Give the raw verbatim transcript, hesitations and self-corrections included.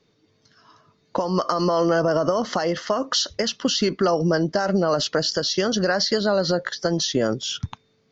Com amb el navegador Firefox, és possible augmentar-ne les prestacions gràcies a les extensions.